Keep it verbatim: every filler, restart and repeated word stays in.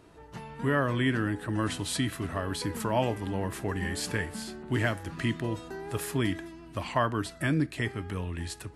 We are a leader in commercial seafood harvesting for all of the lower forty-eight states. We have the people, the fleet, the harbors, and the capabilities to